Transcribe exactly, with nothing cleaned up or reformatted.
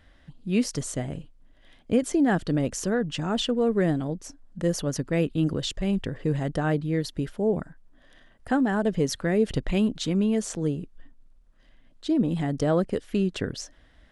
used to say, "It's enough to make Sir Joshua Reynolds," this was a great English painter who had died years before, "come out of his grave to paint Jimmy asleep." Jimmy had delicate features.